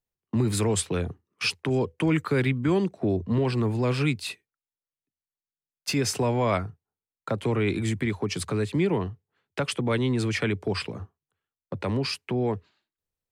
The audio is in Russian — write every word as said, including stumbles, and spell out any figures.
мы взрослые, что только ребенку можно вложить те слова, которые Экзюпери хочет сказать миру, так, чтобы они не звучали пошло. Потому что